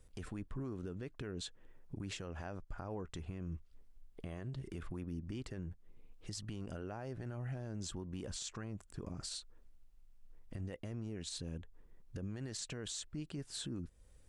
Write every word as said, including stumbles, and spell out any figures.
If we prove the victors, we shall have power to him. And if we be beaten, his being alive in our hands will be a strength to us. And the emirs said, The minister speaketh sooth.